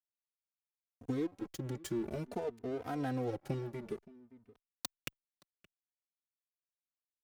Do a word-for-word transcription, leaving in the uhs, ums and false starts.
Wei butubutu nkɔɔpoo anan wɔ pono bi do.